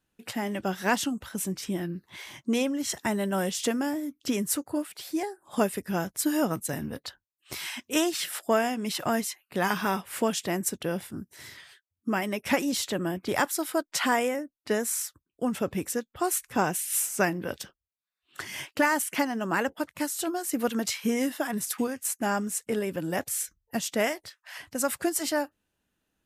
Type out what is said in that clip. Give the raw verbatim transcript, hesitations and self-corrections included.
kleine Überraschung präsentieren, nämlich eine neue Stimme, die in Zukunft hier häufiger zu hören sein wird. Ich freue mich, euch Glaha vorstellen zu dürfen. Meine K I-Stimme, die ab sofort Teil des Unverpixelt Podcasts sein wird. Klar ist keine normale Podcast-Stimme, sie wurde mit Hilfe eines Tools namens Eleven Labs erstellt, das auf künstlicher